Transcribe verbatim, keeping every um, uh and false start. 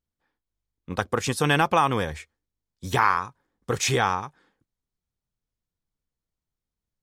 No tak proč něco nenaplánuješ? Já? Proč já?